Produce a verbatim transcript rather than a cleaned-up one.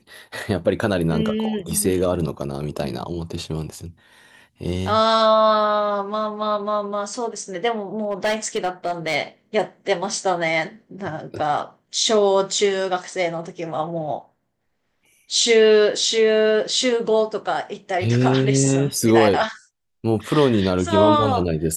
やっぱりかなりなうんかこう、犠牲があるん。のかな、みたいな思ってしまうんですよね。ええ、ああ、まあまあまあまあ、そうですね。でももう大好きだったんで、やってましたね。なんか、小中学生の時はもう、週、週、週ごとか行ったりとか、レッスへえ、ンすごい。みたいな。もうプロになる気満々じゃそう。ないです